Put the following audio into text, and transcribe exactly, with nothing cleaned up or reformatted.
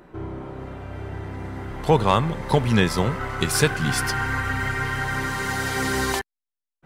Programme, combinaison et setlist.